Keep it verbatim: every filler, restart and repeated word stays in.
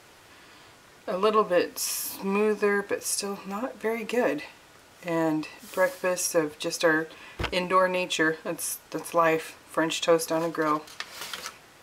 a little bit smoother, but still not very good. And breakfast of just our indoor nature. That's, that's life. French toast on a grill.